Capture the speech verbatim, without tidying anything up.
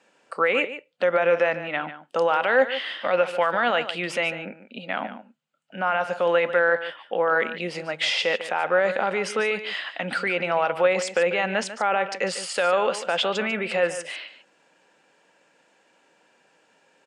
great. They're better than, you know, the latter or the former, like using, you know, non-ethical labor or using like shit fabric, obviously, and creating a lot of waste. But again, this product is so special to me because